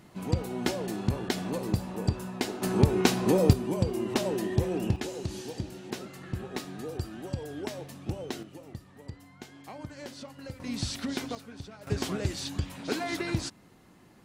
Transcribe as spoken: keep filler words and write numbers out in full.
I want to hear some ladies scream up inside this place. Ladies!